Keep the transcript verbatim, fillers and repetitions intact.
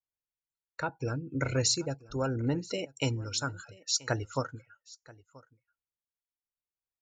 Kaplan reside actualmente en Los Ángeles, California.